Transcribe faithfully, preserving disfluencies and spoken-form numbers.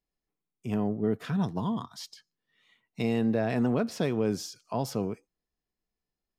you know, we're kind of lost. And uh, and the website was also